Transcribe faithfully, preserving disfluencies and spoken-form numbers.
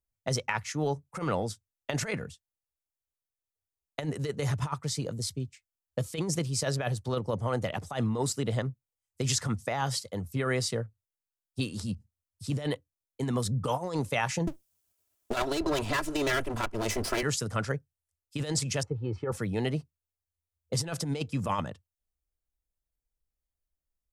as actual criminals and traitors. And the, the hypocrisy of the speech, the things that he says about his political opponent that apply mostly to him, they just come fast and furious here. He, he, he then, in the most galling fashion, while labeling half of the American population traitors to the country, he then suggested he is here for unity. It's enough to make you vomit.